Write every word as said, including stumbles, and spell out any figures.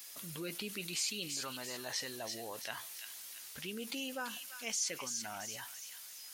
due tipi di sindrome della sella vuota: primitiva e secondaria.